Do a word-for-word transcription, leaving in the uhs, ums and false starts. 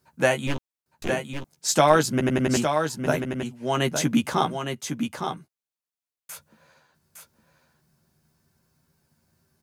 that you that you stars stars like wanted to become wanted to become.